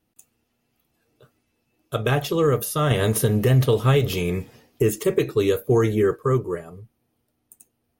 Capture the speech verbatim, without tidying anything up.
A Bachelor of Science in Dental Hygiene is typically a four-year program.